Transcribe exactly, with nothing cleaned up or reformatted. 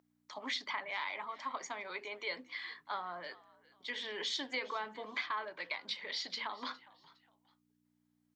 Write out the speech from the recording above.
同时谈恋爱，然后他好像有一点点呃就是世界观崩塌了的感觉，是这样吗？